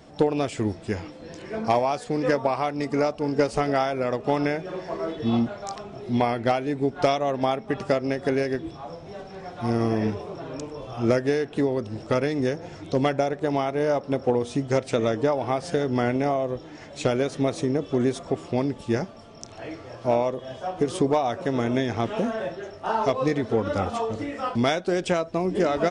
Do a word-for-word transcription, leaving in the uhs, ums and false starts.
तोड़ना शुरू किया। आवाज़ सुन के बाहर निकला तो उनके संग आए लड़कों ने गाली गुप्तार और मारपीट करने के लिए लगे कि वो करेंगे, तो मैं डर के मारे अपने पड़ोसी घर चला गया। वहाँ से मैंने और शैलेश मसीह ने पुलिस को फ़ोन किया और फिर सुबह आके मैंने यहाँ पे अपनी रिपोर्ट दर्ज करी। मैं तो ये चाहता हूँ कि अगर